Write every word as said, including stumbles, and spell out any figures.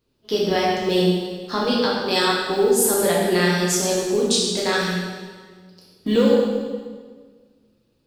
के द्वैत में हमें अपने आप को सम रखना है, स्वयं को जीतना है। लोग